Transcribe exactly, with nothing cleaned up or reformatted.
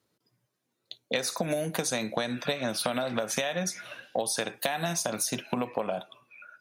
Es común que se encuentre en zonas glaciares o cercanas al círculo polar.